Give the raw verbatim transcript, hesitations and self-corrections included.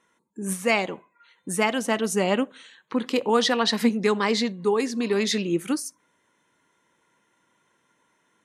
Zero. Zero, zero, zero, porque hoje ela já vendeu mais de dois milhões de livros.